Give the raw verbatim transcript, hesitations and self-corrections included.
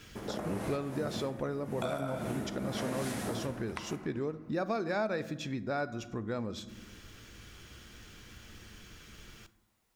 Um plano de ação para elaborar uma política nacional de educação superior e avaliar a efetividade dos programas